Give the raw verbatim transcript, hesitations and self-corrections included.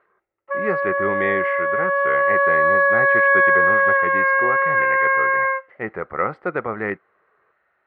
Если ты умеешь драться, это не значит, что тебе нужно ходить с кулаками наготове. Это просто добавляет